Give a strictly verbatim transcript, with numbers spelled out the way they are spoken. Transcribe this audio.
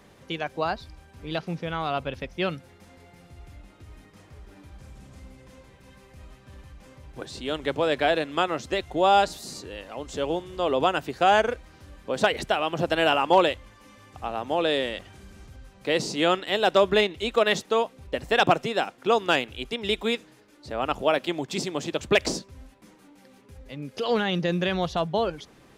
Tira Quas y le ha funcionado a la perfección. Pues Sion que puede caer en manos de Quas. Eh, a un segundo lo van a fijar. Pues ahí está, vamos a tener a la mole. A la mole que es Sion en la top lane. Y con esto, tercera partida, Cloud nine y Team Liquid se van a jugar aquí muchísimos Hitoxplex. En Cloud nine tendremos a Bols,